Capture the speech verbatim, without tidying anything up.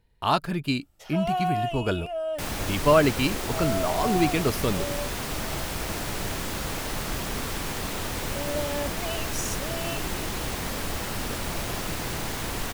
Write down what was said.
ఆఖరికి ఇంటికి వెళ్ళిపోగలను. దీపావళికి ఒక లాంగ్ వీకెండ్ వస్తోంది.